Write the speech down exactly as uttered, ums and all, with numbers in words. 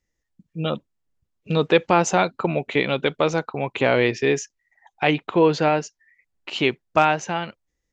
No, no te pasa como que, no te pasa como que a veces hay cosas que pasan